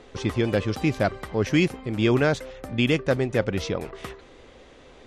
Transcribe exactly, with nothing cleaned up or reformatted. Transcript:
Posición da Xustiza, o xuíz enviounas directamente á prisión.